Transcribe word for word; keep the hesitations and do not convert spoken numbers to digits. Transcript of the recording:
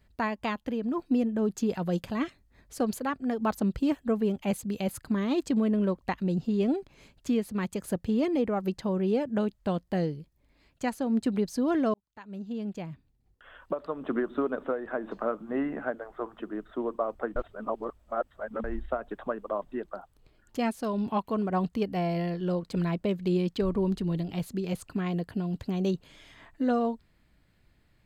តើការត្រៀមនោះមានដូចជាអ្វីខ្លះសូមស្ដាប់នៅបទសម្ភាសន៍រវាង เอส บี เอส ខ្មែរជាមួយនឹងលោកតាក់មេងហៀងជាសមាជិកសភានៃរដ្ឋ Victoria ដូចតទៅចាសសូមជម្រាបសួរលោកតាក់មេងហៀងចា៎បាទសូមជម្រាបសួរអ្នកស្រីហៃសុផានីហើយនឹងសូមជម្រាបសួរដល់ប្រិយមិត្តស្នេហ៍របស់បាទស្នេហ៍នៃសារជាថ្មីម្ដងទៀតបាទចាសសូមអរគុណម្ដងទៀតដែលលោកចំណាយពេលវេលាចូលរួមជាមួយនឹង เอส บี เอส ខ្មែរនៅក្នុងថ្ងៃនេះលោក